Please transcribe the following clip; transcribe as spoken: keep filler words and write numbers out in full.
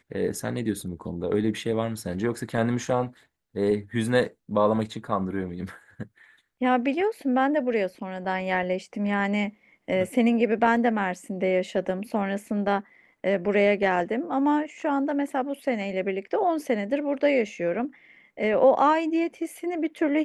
E, sen ne diyorsun bu konuda? Öyle bir şey var mı sence? Yoksa kendimi şu an e, hüzne bağlamak için kandırıyor muyum? Ya biliyorsun ben de buraya sonradan yerleştim. Yani e, senin gibi ben de Mersin'de yaşadım. Sonrasında e, buraya geldim. Ama şu anda mesela bu seneyle birlikte on senedir burada yaşıyorum. E, o aidiyet hissini bir türlü